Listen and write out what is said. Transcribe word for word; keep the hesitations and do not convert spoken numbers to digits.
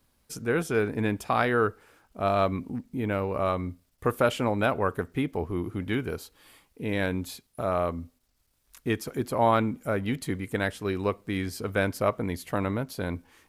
There's a, an entire, um, you know, um, professional network of people who who do this, and um, it's it's on uh, YouTube. You can actually look these events up and these tournaments, and